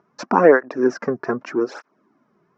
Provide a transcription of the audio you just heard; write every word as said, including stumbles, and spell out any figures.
aspired to this contemptuous